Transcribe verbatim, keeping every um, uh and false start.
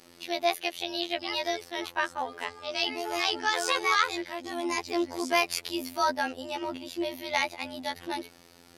Mieliśmy deskę przenieść, żeby nie dotknąć pachołka. Najgorsze było, były na tym kubeczki z wodą i nie mogliśmy wylać ani dotknąć